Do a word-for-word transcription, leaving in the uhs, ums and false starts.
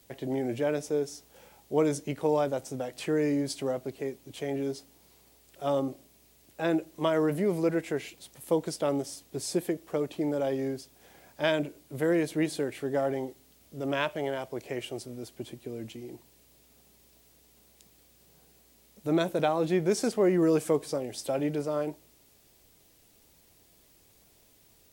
mutagenesis. What is E. coli? That's the bacteria used to replicate the changes. Um, and my review of literature focused on the specific protein that I used and various research regarding the mapping and applications of this particular gene. The methodology, this is where you really focus on your study design.